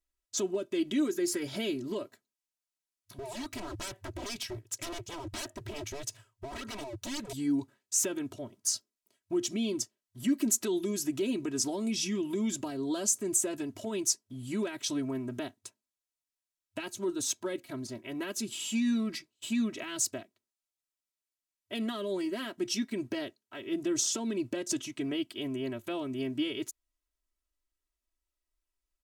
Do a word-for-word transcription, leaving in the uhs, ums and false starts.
So what they do is they say, hey, look, you can bet the Patriots, and if you bet the Patriots, we're going to give you seven points, which means you can still lose the game, but as long as you lose by less than seven points, you actually win the bet. That's where the spread comes in, and that's a huge, huge aspect. And not only that, but you can bet, and there's so many bets that you can make in the N F L and the N B A. It's